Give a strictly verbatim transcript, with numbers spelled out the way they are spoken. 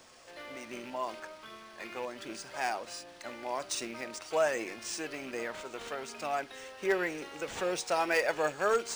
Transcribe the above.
meeting Monk and going to his house and watching him play and sitting there for the first time, hearing the first time I ever heard